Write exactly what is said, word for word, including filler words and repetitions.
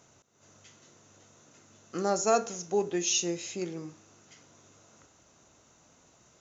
назад в будущее фильм